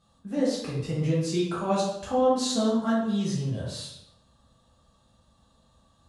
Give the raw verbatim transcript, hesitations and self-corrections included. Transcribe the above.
This contingency caused Tom some uneasiness.